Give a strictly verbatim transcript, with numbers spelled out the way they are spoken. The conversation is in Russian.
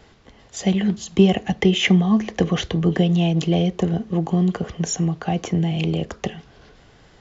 Салют, Сбер, а ты еще мал для того, чтобы гонять для этого в гонках на самокате на электро?